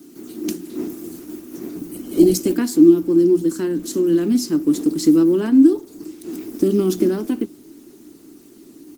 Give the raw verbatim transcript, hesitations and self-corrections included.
En este caso no la podemos dejar sobre la mesa puesto que se va volando, entonces no nos queda otra que